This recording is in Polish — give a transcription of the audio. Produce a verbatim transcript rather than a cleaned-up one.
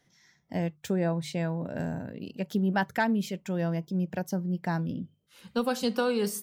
czują się, jakimi matkami się czują, jakimi pracownikami. No właśnie to jest